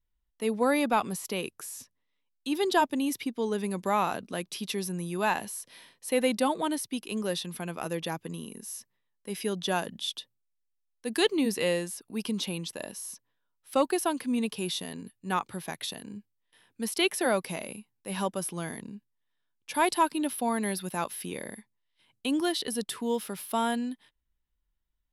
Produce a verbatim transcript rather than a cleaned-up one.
They worry about mistakes. Even Japanese people living abroad, like teachers in the U S, say they don't want to speak English in front of other Japanese. They feel judged. The good news is we can change this. Focus on communication, not perfection. Mistakes are okay. They help us learn. Try talking to foreigners without fear. English is a tool for fun,